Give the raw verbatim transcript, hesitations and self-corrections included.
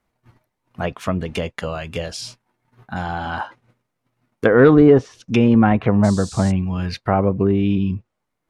like from the get-go, I guess. Uh, the earliest game I can remember playing was probably